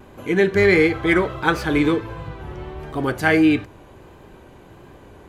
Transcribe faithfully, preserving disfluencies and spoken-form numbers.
en el PvE, pero han salido, como estáis